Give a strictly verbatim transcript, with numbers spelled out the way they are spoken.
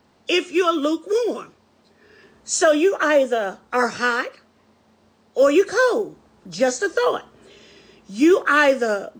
if you're lukewarm. So you either are hot or you're cold. Just a thought. You either